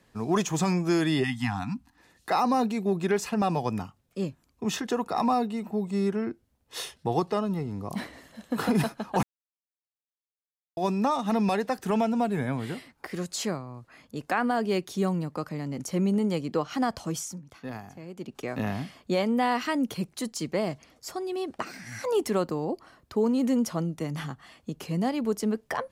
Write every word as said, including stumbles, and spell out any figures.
우리 조상들이 얘기한 까마귀 고기를 삶아 먹었나? 예. 그럼 실제로 까마귀 고기를 먹었다는 얘기인가? 먹었나 하는 말이 딱 들어맞는 말이네요, 그죠? 그렇죠. 이 까마귀의 기억력과 관련된 재밌는 얘기도 하나 더 있습니다. 예. 제가 해드릴게요. 예. 옛날 한 객주집에 손님이 많이 들어도 돈이 든 전대나 이 개나리 보찜을 깜빡